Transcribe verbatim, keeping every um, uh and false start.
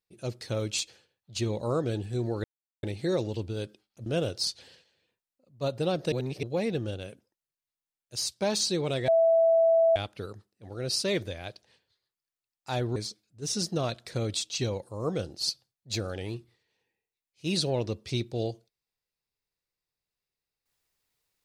of Coach Joe Ehrmann, whom we're going to hear a little bit in minutes. But then I'm thinking, wait a minute, especially when I got chapter, and we're going to save that, I realized this is not Coach Joe Ehrmann's journey. He's one of the people